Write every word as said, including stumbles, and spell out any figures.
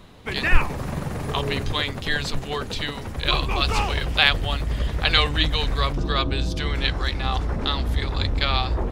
But yeah. now I'll be playing Gears of War two, uh, let's play of that one. I know Regal Grub Grub is doing it right now. I don't feel like uh